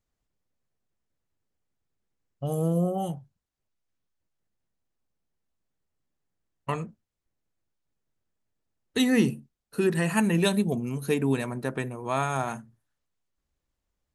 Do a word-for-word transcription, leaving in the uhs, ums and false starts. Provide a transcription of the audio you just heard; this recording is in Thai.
โอ้มันเอ้ยเฮ้ยคือไททันในเรื่องที่ผมเคยดูเนี่ยมันจะเป็นแบบว่า